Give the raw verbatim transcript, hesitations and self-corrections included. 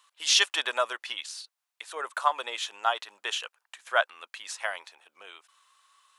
He shifted another piece, a sort of combination knight and bishop, to threaten the piece Harrington had moved.